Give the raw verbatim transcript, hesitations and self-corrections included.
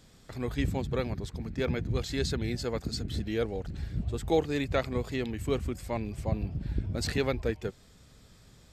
tegnologie vir ons bring, want ons kompeteer met oorseese mense wat gesubsidieer word. So ons kort hierdie tegnologie om die voorvoet van, van winsgewendheid te